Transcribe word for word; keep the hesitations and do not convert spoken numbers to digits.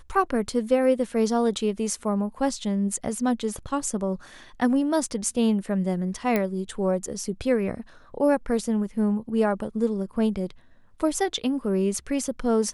proper to vary the phraseology of these formal questions as much as possible, and we must abstain from them entirely towards a superior, or a person with whom we are but little acquainted, for such inquiries presuppose